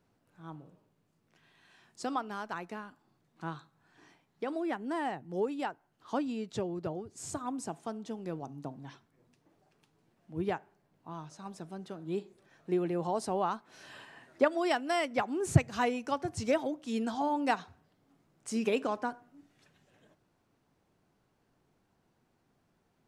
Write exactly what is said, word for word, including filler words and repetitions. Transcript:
阿門。想問下大家啊，有冇人咧每日可以做到三十分鐘嘅運動啊？每日啊，三十分鐘，咦，寥寥可數啊！有冇人咧飲食係覺得自己好健康㗎？自己覺得